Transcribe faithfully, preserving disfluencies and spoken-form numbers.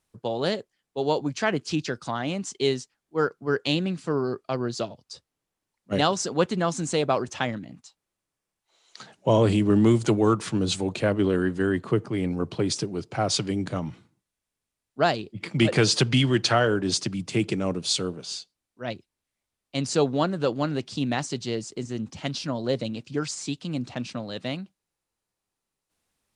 bullet, but what we try to teach our clients is we're we're aiming for a result. Right. Nelson, what did Nelson say about retirement? Well, he removed the word from his vocabulary very quickly and replaced it with passive income. Right. Because but, to be retired is to be taken out of service. Right. And so one of the one of the key messages is intentional living. If you're seeking intentional living,